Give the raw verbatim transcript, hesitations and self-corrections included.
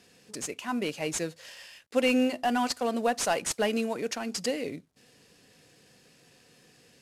It can be a case of putting an article on the website explaining what you're trying to do.